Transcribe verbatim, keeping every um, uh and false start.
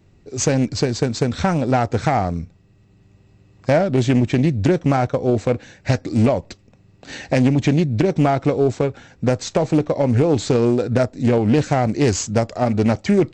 zijn, zijn, zijn, zijn gang laten gaan. Ja, dus je moet je niet druk maken over het lot. En je moet je niet druk maken over dat stoffelijke omhulsel dat jouw lichaam is, dat aan de natuur